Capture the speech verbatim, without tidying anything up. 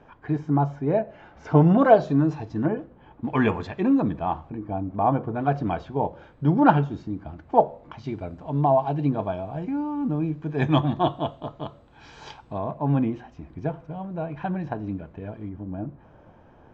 크리스마스에 선물할 수 있는 사진을 올려보자 이런 겁니다. 그러니까 마음에 부담 갖지 마시고 누구나 할 수 있으니까 꼭 하시기 바랍니다. 엄마와 아들인가 봐요. 아유 너무 이쁘대 너무. 어, 어머니 사진 그죠? 죄송합니다. 할머니 사진인 것 같아요. 여기 보면